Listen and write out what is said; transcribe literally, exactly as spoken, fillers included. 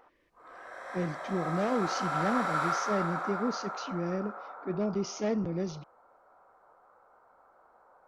Elle tourna aussi bien dans des scènes hétérosexuelles que dans des scènes lesbiennes.